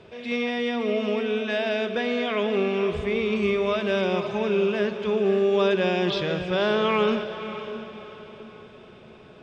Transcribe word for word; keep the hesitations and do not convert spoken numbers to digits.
يوم لا بيع فيه ولا خلة ولا شفاعة